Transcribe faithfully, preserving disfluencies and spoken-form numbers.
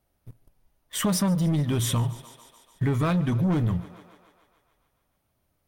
soixante-dix mille deux cents le Val de Gouhenans